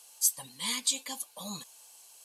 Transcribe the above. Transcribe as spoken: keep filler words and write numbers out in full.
It's the magic of omen.